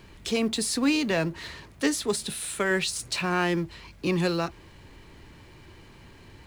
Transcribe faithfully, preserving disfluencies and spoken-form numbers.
came to Sweden, this was the first time in her life